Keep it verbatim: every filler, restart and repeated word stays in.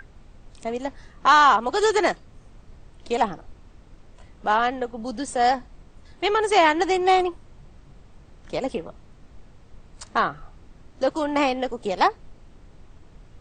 ඇවිල්ලා ආ මොකද උදන කියලා අහනවා. බාන්නකෝ බුදුස මේ මනුස්සයා යන්න දෙන්නේ නැහනේ කියලා කිව්වා. ආ ලොකු උන්න හැන්නකෝ කියලා